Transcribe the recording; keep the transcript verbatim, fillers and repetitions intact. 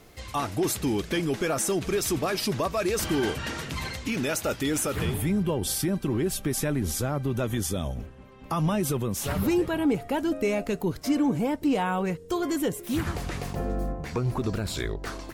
Agosto tem Operação Preço Baixo Bavaresco. E nesta terça tem... Bem-vindo ao Centro Especializado da Visão. A mais avançada... Vem para a Mercadoteca curtir um happy hour todas as quintas. Banco do Brasil.